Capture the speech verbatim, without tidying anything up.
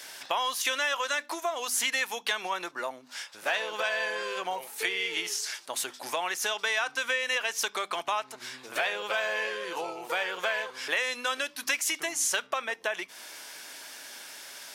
Pensionnaire d'un couvent aussi dévot qu'un moine blanc. Vers, vers, mon fils. Dans ce couvent, les sœurs béates vénéraient ce coq en pâte. Vers, vers, oh, vers, vers. Les nonnes tout excitées se pâmaient à l'école.